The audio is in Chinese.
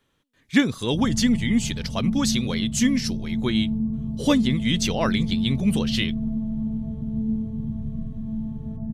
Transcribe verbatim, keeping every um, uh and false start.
任何未经允许的传播行为均属违规。欢迎与九二零影音工作室